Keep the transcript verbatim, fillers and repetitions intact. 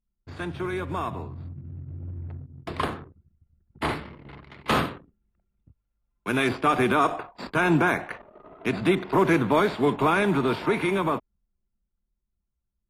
Century of marbles. When they start it up, stand back. Its deep-throated voice will climb to the shrieking of a